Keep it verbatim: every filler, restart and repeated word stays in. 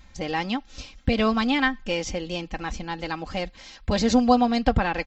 del año, pero mañana, que es el Día Internacional de la Mujer, pues es un buen momento para recordar